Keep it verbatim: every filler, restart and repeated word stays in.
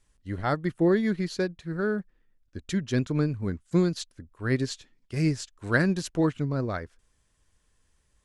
"You have before you," he said to her, "the two gentlemen who influenced the greatest, gayest, grandest portion of my life.